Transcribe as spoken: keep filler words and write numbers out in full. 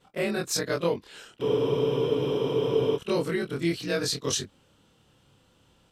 ένα τοις εκατό. Το Οκτώβριο του δύο χιλιάδες είκοσι